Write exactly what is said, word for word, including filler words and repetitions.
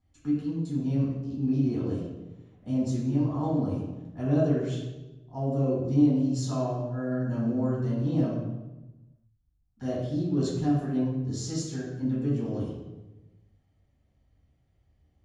speaking to him immediately, and to him only. At others, although then he saw her no more than him, that he was comforting the sister individually.